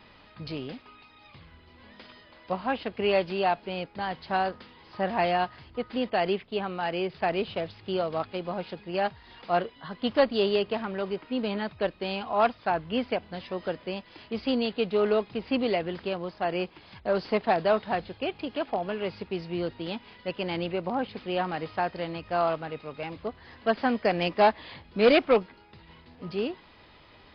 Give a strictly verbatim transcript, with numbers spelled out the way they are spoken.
जी, बहुत शुक्रिया जी, आपने इतना अच्छा सराहाया, इतनी तारीफ की हमारे सारे शेफ्स की, और वाकई बहुत शुक्रिया। और हकीकत यही है कि हम लोग इतनी मेहनत करते हैं और सादगी से अपना शो करते हैं, इसी नहीं कि जो लोग किसी भी लेवल के हैं वो सारे उससे फ़ायदा उठा चुके। ठीक है, फॉर्मल रेसिपीज़ भी होती हैं, लेकिन एनीवे बहुत शुक्रिया हमारे साथ रहने का और हमारे प्रोग्राम को पसंद करने का। मेरे प्रो जी